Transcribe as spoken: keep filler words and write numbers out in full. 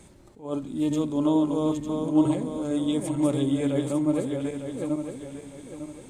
और ये जो दोनों गुण है, ये फीमर है, ये राइट फीमर है,